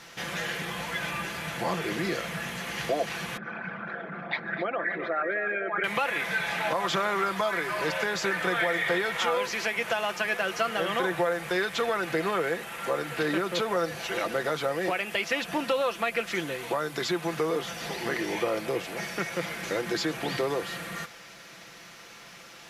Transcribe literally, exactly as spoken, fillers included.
Madre mía. Oh. Bueno, pues a ver Brent Barry. Vamos a ver Brent Barry. Este es entre cuarenta y ocho... A ver si se quita la chaqueta del chándal o no. Entre cuarenta y ocho y cuarenta y nueve, ¿eh? cuarenta y ocho, cuarenta... Sí, me caso a mí. cuarenta y seis punto dos, Michael Findlay. cuarenta y seis punto dos. Me he equivocado en dos, ¿no? cuarenta y seis punto dos.